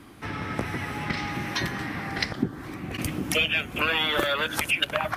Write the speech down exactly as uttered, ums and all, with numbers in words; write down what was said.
Agent three, uh, let's get you back